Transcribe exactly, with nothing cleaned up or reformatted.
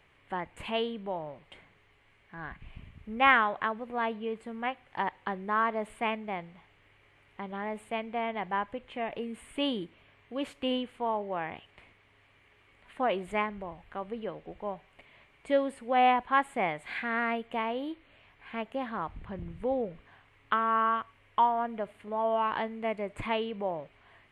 và table. Uh, now I would like you to make a, another sentence. Another sentence about picture in C, which D forward. For example, câu ví dụ của cô. Two square boxes, hai cái hai cái hộp hình vuông, are on the floor under the table.